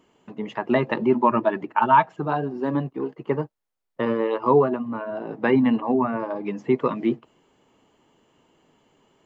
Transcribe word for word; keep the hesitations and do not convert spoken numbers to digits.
انت مش هتلاقي تقدير بره بلدك، على عكس بقى زي ما انت قلت كده. آه، هو لما باين ان هو جنسيته امريكي